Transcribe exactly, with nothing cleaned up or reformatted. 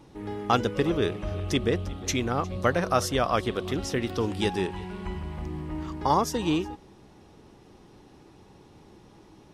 அந்த பிரிவு திபெத், சீனா, வட ஆசியா ஆகியவற்றில் செழித்தோங்கியது. ஆசையை